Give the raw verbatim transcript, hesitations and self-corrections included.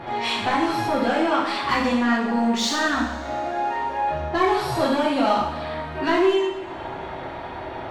ولی خدایا اگه من گم شم، ولی خدایا ولی